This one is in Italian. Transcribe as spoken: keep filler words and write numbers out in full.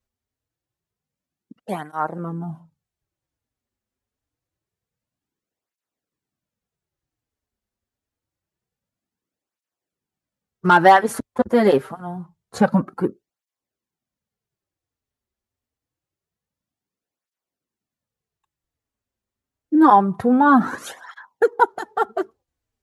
Che è norma mo. Ma aveva visto il tuo telefono? Cioè, com- qui- no, too much.